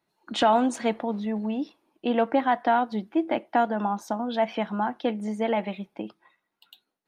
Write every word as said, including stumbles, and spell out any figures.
Jones répondit oui, et l'opérateur du détecteur de mensonges affirma qu'elle disait la vérité.